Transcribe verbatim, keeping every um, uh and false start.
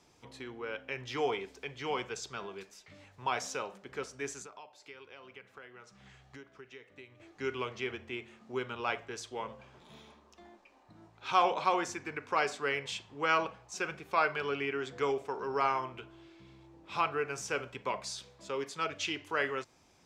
to uh, enjoy it, enjoy the smell of it myself, because this is an upscale, elegant fragrance, good projecting, good longevity. Women like this one. How, how is it in the price range? Well, seventy-five milliliters go for around one hundred seventy bucks. So it's not a cheap fragrance.